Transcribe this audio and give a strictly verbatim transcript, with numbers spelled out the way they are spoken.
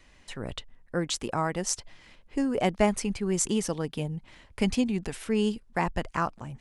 it, urged the artist, who, advancing to his easel again, continued the free, rapid outline.